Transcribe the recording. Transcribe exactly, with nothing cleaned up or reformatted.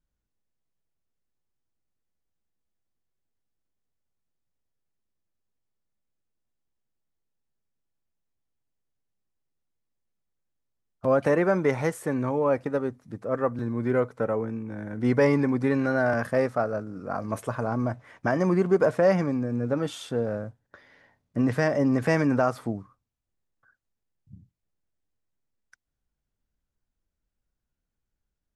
هو تقريبا بيحس ان هو كده بت- بيتقرب للمدير اكتر، او ان بيبين للمدير ان انا خايف على ال- على المصلحة العامة، مع ان المدير بيبقى فاهم ان ان ده مش، ان فاهم ان فاهم ان ده عصفور.